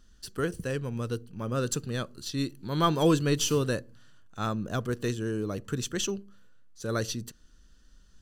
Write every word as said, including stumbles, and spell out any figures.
It's birthday. My mother, my mother took me out. She, my mum always made sure that um, our birthdays were like pretty special. So like she. T-